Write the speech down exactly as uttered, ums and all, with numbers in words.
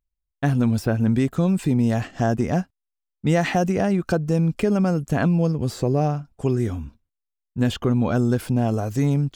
أهلا وسهلا بكم في مياه هادئة. مياه هادئة يقدم كلمة للتأمل والصلاة كل يوم. نشكر مؤلفنا العظيم